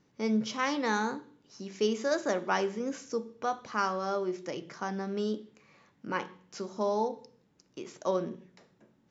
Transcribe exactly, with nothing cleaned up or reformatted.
In China, he faces a rising superpower with the economic might to hold its own